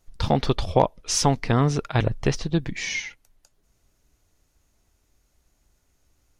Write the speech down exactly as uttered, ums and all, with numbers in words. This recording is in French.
trente-trois cent quinze à La Teste-de-Buch